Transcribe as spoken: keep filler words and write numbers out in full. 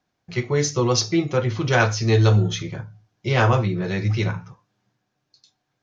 che questo lo ha spinto a rifugiarsi nella musica e ama vivere ritirato.